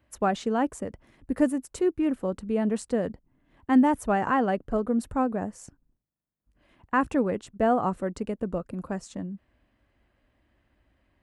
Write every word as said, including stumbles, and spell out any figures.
That's why she likes it, because it's too beautiful to be understood. And that's why I like Pilgrim's Progress." After which Belle offered to get the book in question.